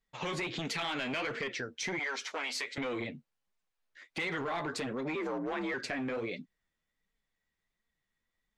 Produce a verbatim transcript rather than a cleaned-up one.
Jose Quintana, another pitcher, two years, twenty-six million dollars. David Robertson, reliever, one year, ten million dollars.